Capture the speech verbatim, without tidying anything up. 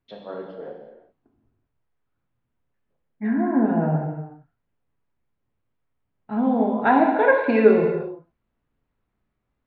temperature. Yeah. Oh, I've got a few.